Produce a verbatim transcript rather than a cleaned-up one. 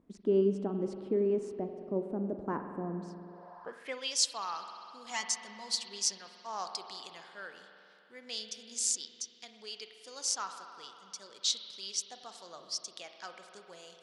gazed on this curious spectacle from the platforms. But Phileas Fogg, who had the most reason of all to be in a hurry, remained in his seat and waited philosophically until it should please the buffaloes to get out of the way.